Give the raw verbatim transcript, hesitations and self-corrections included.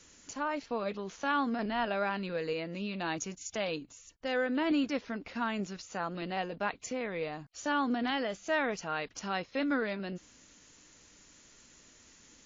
typhoidal salmonella annually in the United States. There are many different kinds of Salmonella bacteria. Salmonella serotype Typhimurium and